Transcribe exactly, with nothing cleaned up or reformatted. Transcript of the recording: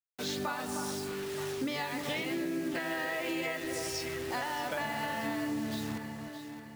Spaß, mir Grinde jetzt erwähnt.